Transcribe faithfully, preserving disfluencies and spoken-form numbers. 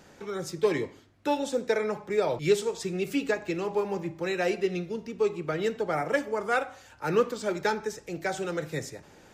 transitorio, todos en terrenos privados, y eso significa que no podemos disponer ahí de ningún tipo de equipamiento para resguardar a nuestros habitantes en caso de una emergencia.